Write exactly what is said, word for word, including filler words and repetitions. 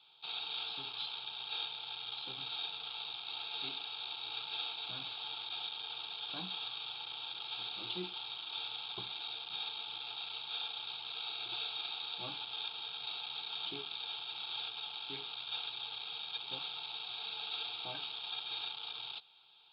six, seven, eight, nine, ten. Okay. One, two, three, four, five.